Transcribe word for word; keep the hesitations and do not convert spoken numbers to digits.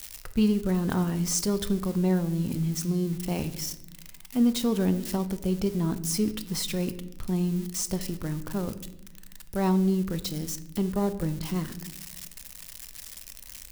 Beady brown eyes still twinkled merrily in his lean face, and the children felt that they did not suit the straight, plain, stuffy brown coat, brown knee breeches, and broad-brimmed hat.